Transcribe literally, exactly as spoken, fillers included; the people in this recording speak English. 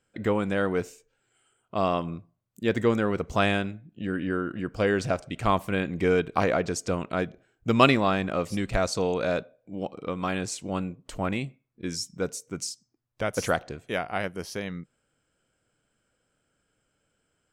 go in there with, um, you have to go in there with a plan. Your your your players have to be confident and good. I, I just don't. I the money line of Newcastle at one, uh, minus one twenty is that's that's that's attractive. Yeah, I have the same.